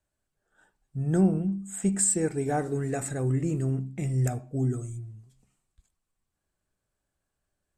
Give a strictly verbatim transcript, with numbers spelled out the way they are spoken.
Nun fikse rigardu la fraŭlinon en la okulojn.